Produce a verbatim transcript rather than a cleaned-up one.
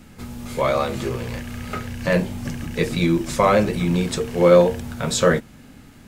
while I'm doing it. And if you find that you need to oil, I'm sorry,